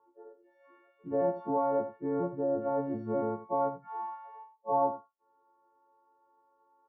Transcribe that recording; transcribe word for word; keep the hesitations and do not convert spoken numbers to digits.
That's why it feels that I deserve fun. Oh.